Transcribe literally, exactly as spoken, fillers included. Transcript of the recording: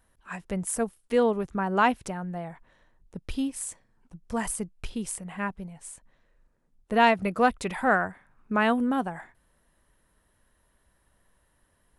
I've been so filled with my life down there, the peace, the blessed peace and happiness, that I have neglected her, my own mother.